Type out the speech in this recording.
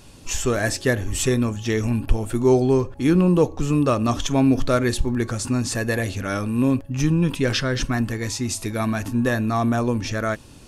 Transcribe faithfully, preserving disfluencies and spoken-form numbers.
Çusu əskər Hüseynov Ceyhun Tofiqoğlu iyunun doqquzunda Naxçıvan Muxtar Respublikasının Sədərək rayonunun Cünnüt yaşayış məntəqəsi istiqamətində naməlum şərait